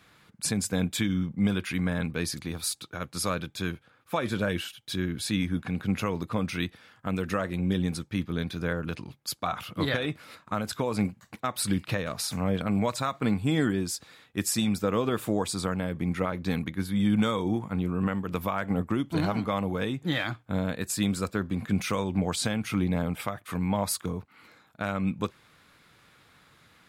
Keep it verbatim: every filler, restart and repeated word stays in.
since then, two military men basically have, st- have decided to fight it out to see who can control the country, and they're dragging millions of people into their little spat, okay? Yeah. And it's causing absolute chaos, right? And what's happening here is it seems that other forces are now being dragged in, because you know, and you remember the Wagner group, they mm-hmm. haven't gone away. Yeah. Uh, it seems that they're being controlled more centrally now, in fact, from Moscow. Um, but